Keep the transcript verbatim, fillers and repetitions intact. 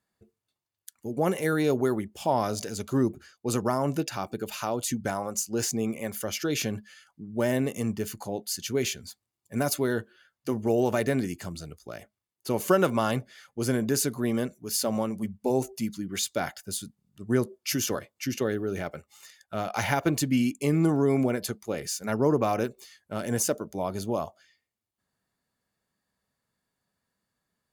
But one area where we paused as a group was around the topic of how to balance listening and frustration when in difficult situations. And that's where the role of identity comes into play. So a friend of mine was in a disagreement with someone we both deeply respect. This was the real true story. True story, it really happened. Uh, I happened to be in the room when it took place, and I wrote about it uh, in a separate blog as well.